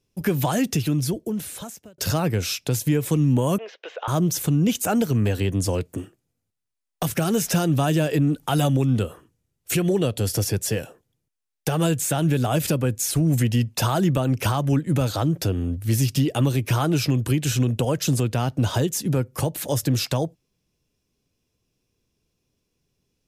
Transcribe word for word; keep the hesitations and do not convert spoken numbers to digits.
gewaltig und so unfassbar tragisch, dass wir von morgens bis abends von nichts anderem mehr reden sollten. Afghanistan war ja in aller Munde. Vier Monate ist das jetzt her. Damals sahen wir live dabei zu, wie die Taliban Kabul überrannten, wie sich die amerikanischen und britischen und deutschen Soldaten Hals über Kopf aus dem Staub